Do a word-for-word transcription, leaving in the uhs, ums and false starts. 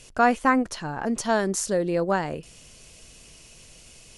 Guy thanked her and turned slowly away.